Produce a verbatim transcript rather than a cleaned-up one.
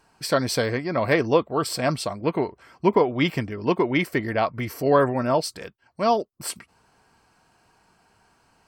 starting to say, you know, hey, look, we're Samsung. Look what, look what we can do. Look what we figured out before everyone else did. Well,